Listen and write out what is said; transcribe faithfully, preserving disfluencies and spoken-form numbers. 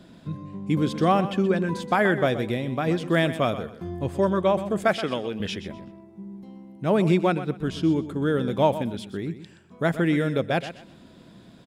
He was drawn to and inspired by the game by his grandfather, a former golf professional in Michigan. Knowing he wanted to pursue a career in the golf industry, Rafferty earned a bachelor's